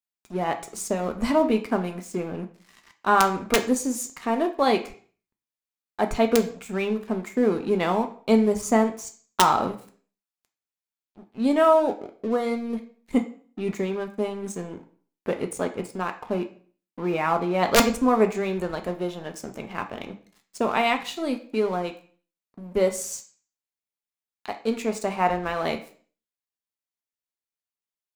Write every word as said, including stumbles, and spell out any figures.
yet, so that'll be coming soon. Um, but this is kind of like a type of dream come true, you know, in the sense of, you know, when you dream of things and but it's like it's not quite reality yet. Like it's more of a dream than like a vision of something happening. So I actually feel like this interest I had in my life